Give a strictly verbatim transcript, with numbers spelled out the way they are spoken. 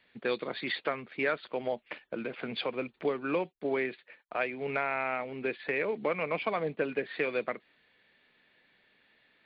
entre otras instancias como el Defensor del Pueblo, pues hay una un deseo, bueno, no solamente el deseo de participar,